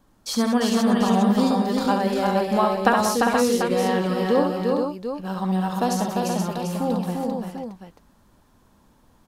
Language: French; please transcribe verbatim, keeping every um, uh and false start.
Finalement, les gens n'ont pas envie de travailler avec moi parce que je suis derrière le rideau, et bah, remis à leur face, ça me fait un fou en fait.